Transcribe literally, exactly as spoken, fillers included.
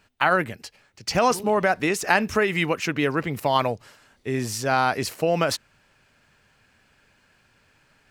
arrogant. To tell us more about this and preview what should be a ripping final is uh, is former